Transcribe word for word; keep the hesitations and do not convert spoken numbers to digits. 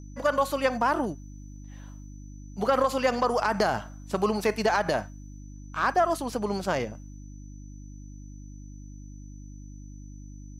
bukan Rasul yang baru. Bukan Rasul yang baru ada sebelum saya tidak ada. Ada Rasul sebelum saya.